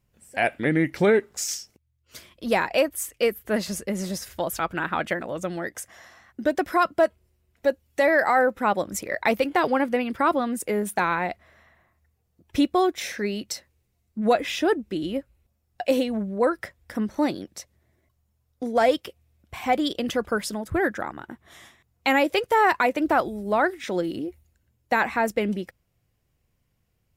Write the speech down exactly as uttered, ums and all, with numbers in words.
that many clicks. Yeah, it's it's that's just it's just full stop not how journalism works. But the pro but but there are problems here. I think that one of the main problems is that people treat what should be a work complaint like petty interpersonal Twitter drama. And I think that I think that largely that has been because